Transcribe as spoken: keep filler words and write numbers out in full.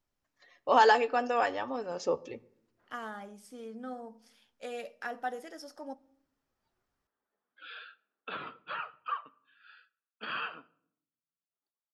Ojalá que cuando vayamos nos sople. Ay, sí, no. Eh, al parecer eso es como...